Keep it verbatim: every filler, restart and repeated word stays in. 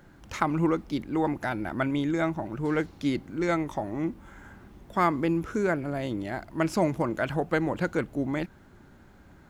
ทำธุรกิจร่วมกันอ่ะมันมีเรื่องของธุรกิจเรื่องของความเป็นเพื่อนอะไรอย่างเงี้ยมันส่งผลกระทบไปหมดถ้าเกิดกูไม่